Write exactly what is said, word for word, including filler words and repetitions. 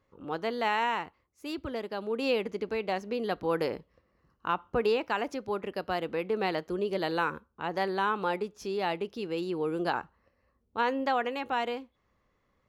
முதல்ல சீப்பில் இருக்க முடியை எடுத்துகிட்டு போய் டஸ்ட்பினில் போடு. அப்படியே களைச்சி போட்டிருக்க பாரு பெட்டு மேலே துணிகளெல்லாம், அதெல்லாம் மடித்து அடுக்கி வெய் ஒழுங்கா. வந்த உடனே பாரு